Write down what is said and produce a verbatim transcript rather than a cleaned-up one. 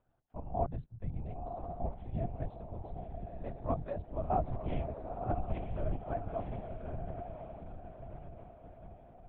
from modest beginnings of poultry and vegetables, they progressed to a large scale until thirty-five thousand.